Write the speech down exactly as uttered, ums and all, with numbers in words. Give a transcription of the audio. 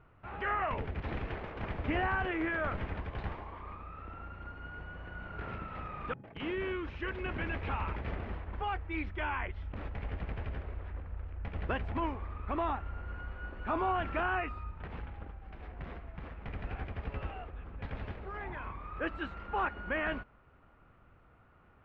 Go! Get out of here! You shouldn't have been a cop! Fuck these guys! Let's move! Come on! Come on, guys! Bring 'em! This is fucked, man!